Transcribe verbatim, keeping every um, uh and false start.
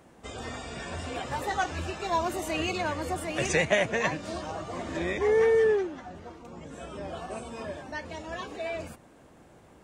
No se mortifique, vamos a seguirle, vamos a seguirle. Sí. Sí.